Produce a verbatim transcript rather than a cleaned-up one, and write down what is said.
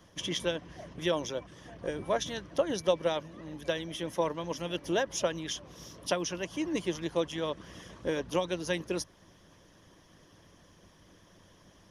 ściśle wiąże. Właśnie to jest dobra, wydaje mi się, forma, może nawet lepsza niż cały szereg innych, jeżeli chodzi o drogę do zainteresowania.